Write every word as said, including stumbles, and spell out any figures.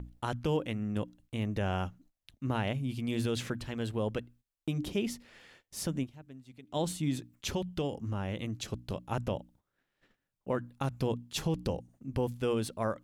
Ato and no, and uh, mae. You can use those for time as well. But in case something happens, you can also use chotto mae and chotto ato. Or ato chotto. Both those are